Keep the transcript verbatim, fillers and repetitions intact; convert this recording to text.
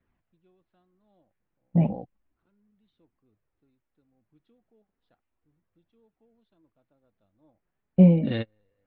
企業さんの、はい、管理職といっても部長候補者、部長候補者の方々の、えーえー